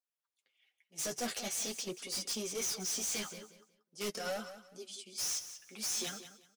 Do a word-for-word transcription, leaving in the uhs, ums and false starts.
Les auteurs classiques les plus utilisés sont Cicéron, Diodore, Livius, Lucien,